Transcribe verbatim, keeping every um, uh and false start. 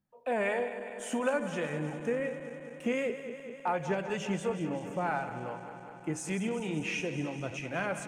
è sulla gente che ha già deciso di non farlo, che si riunisce, di non vaccinarsi.